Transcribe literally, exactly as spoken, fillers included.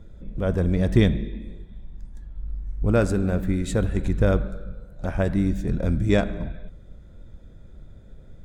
بعد المئتين، ولا زلنا في شرح كتاب أحاديث الأنبياء.